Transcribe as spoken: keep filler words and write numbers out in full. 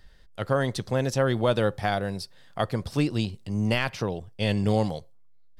occurring to planetary weather patterns are completely natural and normal.